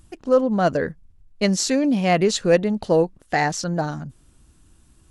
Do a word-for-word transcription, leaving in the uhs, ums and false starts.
like little mother, and soon had his hood and cloak fastened on.